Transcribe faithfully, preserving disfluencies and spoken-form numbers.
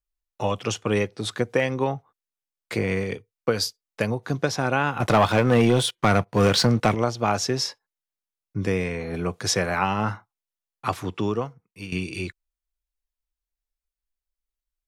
otros proyectos que tengo que pues tengo que empezar a, a trabajar en ellos para poder sentar las bases de lo que será a futuro y, y